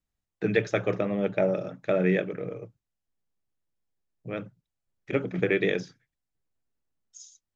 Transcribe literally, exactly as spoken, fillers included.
Tendría que estar cortándome cada, cada día, pero bueno, creo que preferiría eso.